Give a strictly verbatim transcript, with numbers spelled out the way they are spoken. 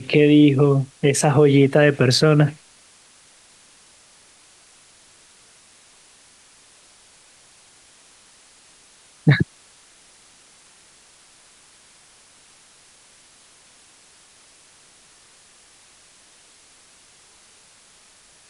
¿Qué dijo esa joyita de persona?